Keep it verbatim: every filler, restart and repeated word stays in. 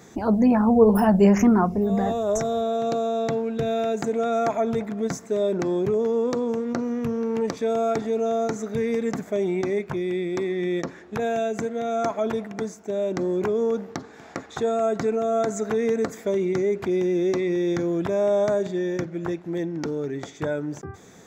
يقضيها هو وهذه غنى بالبيت. ولا زراع لك بستان ورود شجرة صغيرة تفيكي، لا زراع لك بستان ورود شجرة صغيرة تفيكي، ولا أجيب لك من نور الشمس